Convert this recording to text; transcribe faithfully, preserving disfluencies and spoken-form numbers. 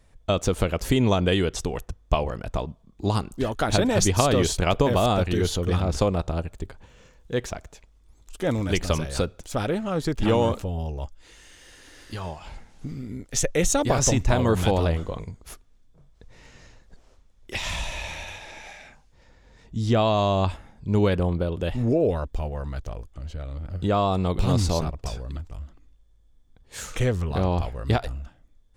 Alltså för att Finland är ju ett stort power metal-land. Ja, kanske näst vi har ju Stratovarius och vi har Sonata Arctica. Exakt. Ska jag nog nästan liksom, säga. Så att, Sverige har ju sitt Hammerfall. Och... Ja. Mm, är Sabaton jag har sitt Hammerfall en gång. Ja, nu är de väl det. War power metal kanske. Ja, något sånt. Power metal. Kevlar ja, power metal. Ja.